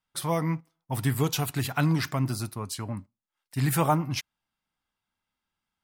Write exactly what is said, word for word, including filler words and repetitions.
Volkswagen auf die wirtschaftlich angespannte Situation. Die Lieferanten